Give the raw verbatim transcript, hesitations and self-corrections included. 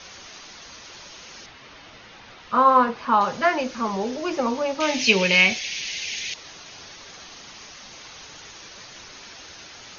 哦，炒，那你炒蘑菇为什么会放酒嘞？